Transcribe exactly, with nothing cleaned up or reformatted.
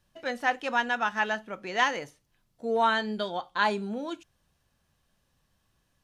pensar que van a bajar las propiedades cuando hay mucho